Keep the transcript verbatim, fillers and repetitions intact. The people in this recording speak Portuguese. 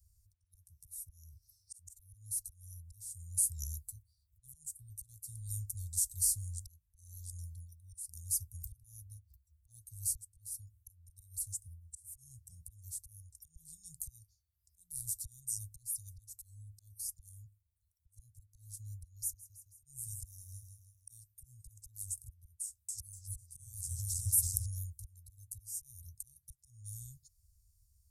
Deixa o nosso like e vamos colocar aqui o link nas descrições da página do negócio da nossa convidada para que vocês possam adquirir os seus produtos. Não, comprem bastante. Imaginem que todos os quinhentos e tal seguidores que a Talks tem vão para a página da nossa convidada e comprem todos os produtos. É alguma coisa, já estão fazendo uma empreendedora crescer, ok? E também